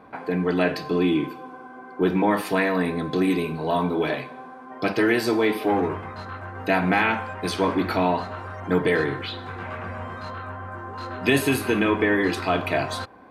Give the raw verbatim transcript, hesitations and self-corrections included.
than we're led to believe, with more flailing and bleeding along the way. But there is a way forward. That map is what we call No Barriers. This is the No Barriers podcast.